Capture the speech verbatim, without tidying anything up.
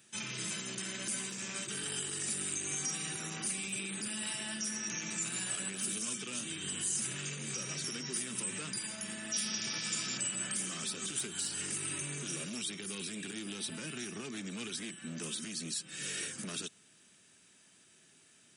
Questa è un'altra Tarasco nem podien faltar. Massachusetts. La música dels increïbles Berry, Robin i Morris Gibb, dels Bee Gees. Massachusetts.